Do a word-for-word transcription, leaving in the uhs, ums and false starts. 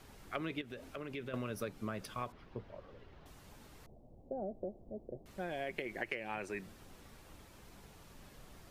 I'm gonna give the I'm gonna give them one as like my top football related. Oh, okay, okay. I can't I can't honestly